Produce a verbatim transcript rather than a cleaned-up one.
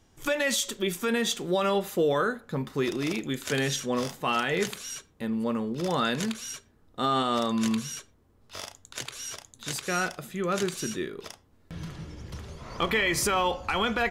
Finished, we finished one oh four completely. We finished one oh five and one oh one. Um, just got a few others to do. Okay, so I went back